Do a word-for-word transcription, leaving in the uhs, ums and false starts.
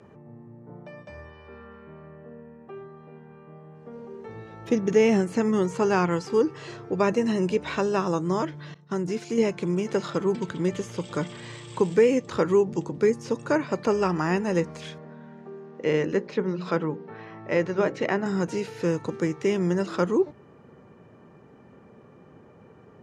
في البداية هنسمي ونصلي على الرسول، وبعدين هنجيب حلة على النار هنضيف ليها كمية الخروب وكمية السكر. كوباية خروب وكوباية سكر هطلع معانا لتر آه لتر من الخروب. آه دلوقتي أنا هضيف كوبايتين من الخروب